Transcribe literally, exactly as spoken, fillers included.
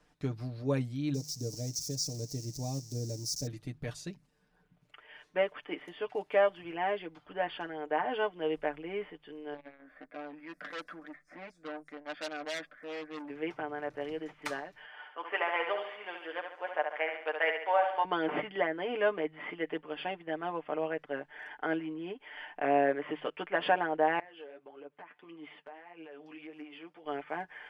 que vous voyez là, qui devrait être fait sur le territoire de la municipalité de Percé? Bien, écoutez, c'est sûr qu'au cœur du village, il y a beaucoup d'achalandage. Hein, vous en avez parlé, c'est une, c'est un lieu très touristique, donc un achalandage très élevé pendant la période estivale. Donc, c'est la raison aussi, là, je dirais, pourquoi ça presse peut-être pas à ce moment-ci de l'année, là, mais d'ici l'été prochain, évidemment, il va falloir être euh, enligné. Euh, c'est ça, tout l'achalandage, euh, bon, le parc municipal, où il y a les jeux pour enfants,